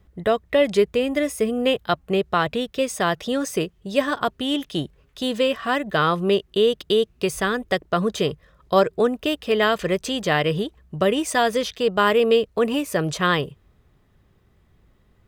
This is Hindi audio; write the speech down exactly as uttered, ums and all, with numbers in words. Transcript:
डॉक्टर जितेंद्र सिंह ने अपने पार्टी के साथियों से यह अपील की कि वे हर गाँव में एक एक किसान तक पहुँचें और उनके खिलाफ रची जा रही बड़ी साजिश के बारे में उन्हें समझाएं।